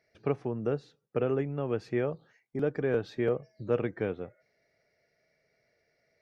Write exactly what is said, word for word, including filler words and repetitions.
profundes per a la innovació i la creació de riquesa.